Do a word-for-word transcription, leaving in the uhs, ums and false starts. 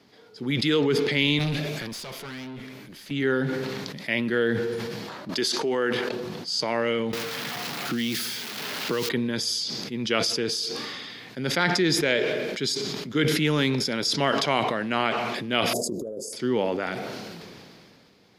So we deal with pain and suffering and fear, anger, discord, sorrow, grief, brokenness, injustice. And the fact is that just good feelings and a smart talk are not enough to get us through all that.